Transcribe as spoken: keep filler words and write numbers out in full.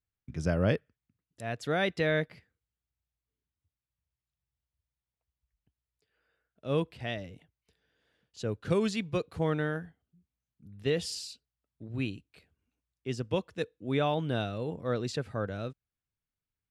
Is that right? That's right, Derek. Okay. So Cozy Book Corner this week is a book that we all know, or at least have heard of.